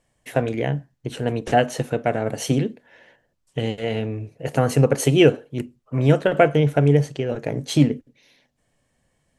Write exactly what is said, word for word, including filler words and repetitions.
familia. De hecho, la mitad se fue para Brasil. Em, estaban siendo perseguidos y mi otra parte de mi familia se quedó acá en Chile.